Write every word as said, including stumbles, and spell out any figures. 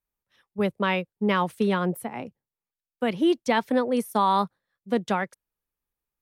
with my now fiance. But he definitely saw the dark